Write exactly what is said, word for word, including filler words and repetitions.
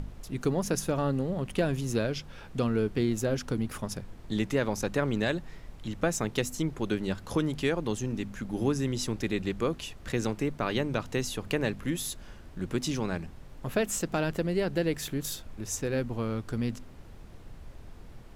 Il commence à se faire un nom, en tout cas un visage, dans le paysage comique français. L'été avant sa terminale, il passe un casting pour devenir chroniqueur dans une des plus grosses émissions télé de l'époque, présentée par Yann Barthès sur Canal plus, Le Petit Journal. En fait, c'est par l'intermédiaire d'Alex Lutz, le célèbre comédien